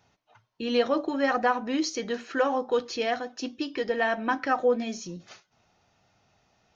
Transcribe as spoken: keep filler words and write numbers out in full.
Il est recouvert d'arbustes et de flore côtière typique de la Macaronésie.